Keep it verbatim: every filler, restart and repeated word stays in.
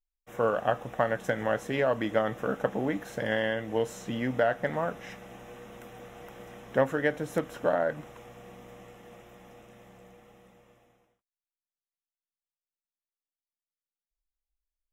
For Aquaponics N Y C, I'll be gone for a couple weeks, and we'll see you back in March. Don't forget to subscribe.